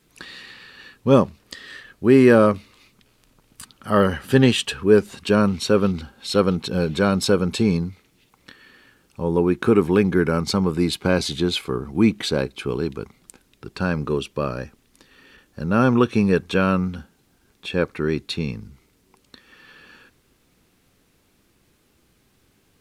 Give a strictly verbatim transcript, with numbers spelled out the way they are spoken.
Well, we uh, are finished with John seven, seven, uh, John seventeen, although we could have lingered on some of these passages for weeks, actually, but the time goes by. And now I'm looking at John chapter eighteen.